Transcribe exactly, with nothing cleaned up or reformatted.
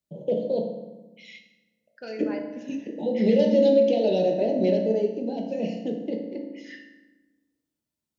कोई बात नहीं। वो मेरा तेरा में क्या लगा रहता है, मेरा तेरा एक ही बात है।